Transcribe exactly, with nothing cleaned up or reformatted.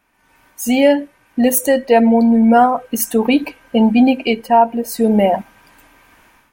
Siehe: Liste der Monuments historiques in Binic-Étables-sur-Mer.